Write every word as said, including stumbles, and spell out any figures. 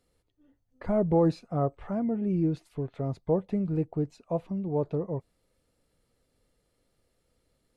Carboys are primarily used for transporting liquids, often water or